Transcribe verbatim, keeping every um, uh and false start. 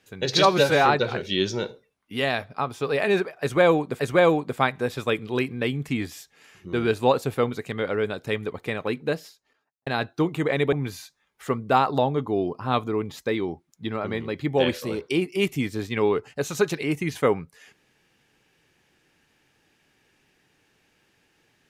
It's just different, I, different I, view, isn't it? Yeah, absolutely. And as, as well, as well, the fact that this is like late nineties, mm. there was lots of films that came out around that time that were kind of like this. And I don't care what anybody's from that long ago have their own style. You know what mm. I mean? Like people Definitely. always say eighties is, you know, it's a, such an eighties film.